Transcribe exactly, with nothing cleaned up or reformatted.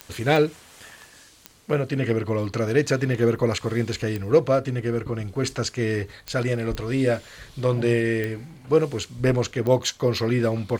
Al final, bueno, tiene que ver con la ultraderecha, tiene que ver con las corrientes que hay en Europa, tiene que ver con encuestas que salían el otro día, donde, bueno, pues vemos que Vox consolida un porcentaje